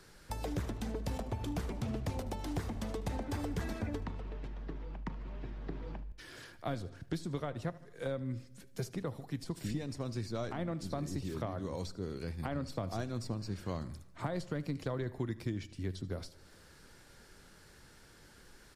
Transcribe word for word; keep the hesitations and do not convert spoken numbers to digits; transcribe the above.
Also, bist du bereit? Ich habe, ähm, das geht auch rucki-zucki. vierundzwanzig Seiten. einundzwanzig hier, Fragen. Die du ausgerechnet einundzwanzig. Hast. einundzwanzig Fragen. Highest Ranking Claudia Kode-Kilsch, die hier zu Gast.